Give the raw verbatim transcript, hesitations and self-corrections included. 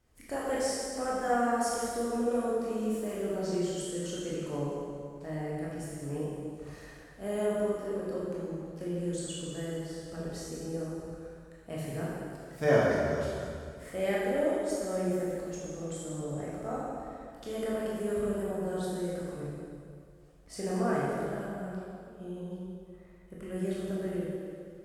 Κοίταξε, πάντα σκεφτόμουν ότι θέλω να ζήσω στο εξωτερικό ε, κάποια στιγμή. Ε, οπότε με το που τελείωσα σπουδές, πανεπιστήμιο, έφυγα. Θέατρο. Θέατρο, στο Ινθετικό Σπουδών στο ΕΚΠΑ και έκανα και δύο χρόνια μοντάζ στο ΙΕΚΑΧΟΥ. Σινεμά ήθελα, οι επιλογές μου ήταν περίπου.